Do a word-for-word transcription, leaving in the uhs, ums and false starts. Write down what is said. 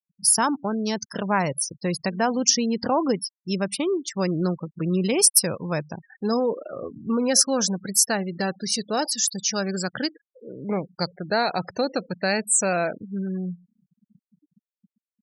сам он не открывается. То есть тогда лучше и не трогать, и вообще ничего, ну, как бы не лезть в это. Ну, мне сложно представить, да, ту ситуацию, что человек закрыт, ну, как-то, да, а кто-то пытается